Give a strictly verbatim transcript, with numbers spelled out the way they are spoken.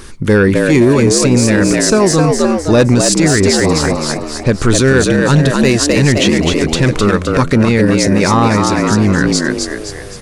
Very few, and seen there but seldom, led mysterious lives, had preserved an undefaced energy with the temper of buccaneers and the eyes of dreamers.